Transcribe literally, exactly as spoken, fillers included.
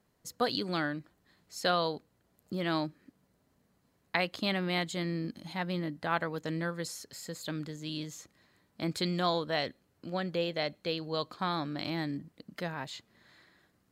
but you learn. So, you know, I can't imagine having a daughter with a nervous system disease and to know that one day that day will come. And gosh,